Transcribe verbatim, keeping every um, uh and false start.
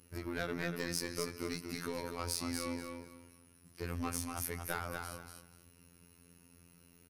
Regularmente el sector turístico ha sido de los más afectados.